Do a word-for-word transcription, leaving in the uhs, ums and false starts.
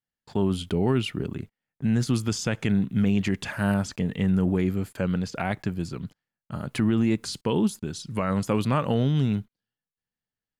closed doors, really. And this was the second major task in, in the wave of feminist activism, uh, to really expose this violence that was not only